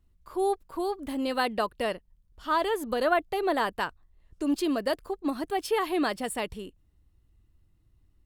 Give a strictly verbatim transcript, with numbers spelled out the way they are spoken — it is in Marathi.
खूप खूप धन्यवाद डॉक्टर. फारच बरं वाटतंय मला आता. तुमची मदत खूप महत्वाची आहे माझ्यासाठी.